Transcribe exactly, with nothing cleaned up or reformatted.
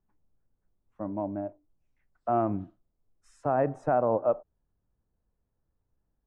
for a moment. Um, side saddle up